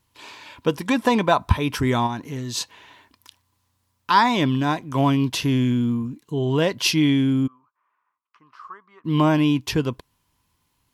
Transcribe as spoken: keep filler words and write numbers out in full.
But the good thing about Patreon is I am not going to let you contribute money to the